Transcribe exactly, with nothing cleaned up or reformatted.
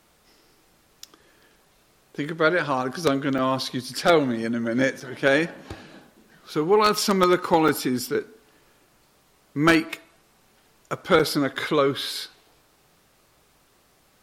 Think about it hard, because I'm going to ask you to tell me in a minute, okay? So what are some of the qualities that make a person a close